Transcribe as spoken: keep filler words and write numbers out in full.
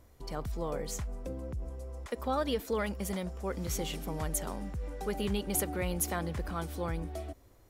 detailed floors. The quality of flooring is an important decision for one's home. With the uniqueness of grains found in pecan flooring,